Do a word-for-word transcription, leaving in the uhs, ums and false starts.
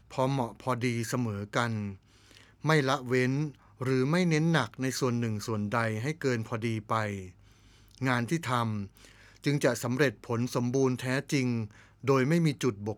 พอเหมาะพอดีเสมอกันไม่ละเว้นหรือไม่เน้นหนักในส่วนหนึ่งส่วนใดให้เกินพอดีไปงานที่ทำจึงจะสำเร็จผลสมบูรณ์แท้จริงโดยไม่มีจุดบก